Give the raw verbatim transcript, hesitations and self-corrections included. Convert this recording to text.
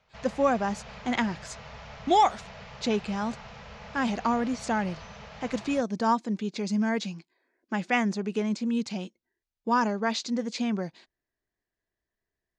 The four of us, an axe. "Morph!" Jake yelled. I had already started. I could feel the dolphin features emerging. My friends were beginning to mutate. Water rushed into the chamber.